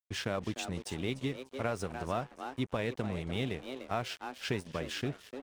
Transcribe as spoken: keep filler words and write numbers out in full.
больше обычной телеги раза в два, и поэтому имели аж шесть больших